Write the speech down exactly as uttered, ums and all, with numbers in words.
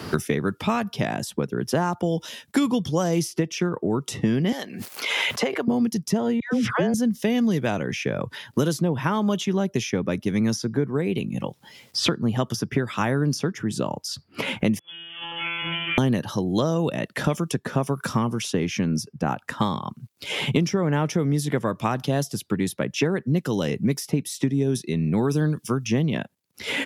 your favorite podcast, whether it's Apple, Google Play, Stitcher, or TuneIn. Take a moment to tell your friends and family about our show. Let us know how much you like the show by giving us a good rating. It'll certainly help us appear higher in search results. And at hello at cover to cover conversations dot com. Intro and outro music of our podcast is produced by Jarrett Nicolay at Mixtape Studios in Northern Virginia.